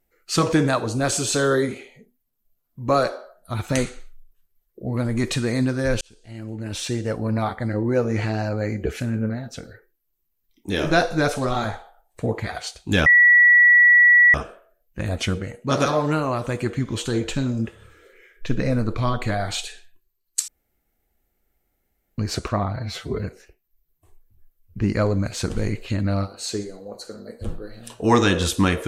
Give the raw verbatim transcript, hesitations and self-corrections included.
something that was necessary. But I think we're going to get to the end of this and we're going to see that we're not going to really have a definitive answer. Yeah. That, that's what I forecast. Yeah. The answer being. But I don't know. I think if people stay tuned to the end of the podcast, be surprised with the elements that they can uh, see on what's going to make them grand. Or they just may feel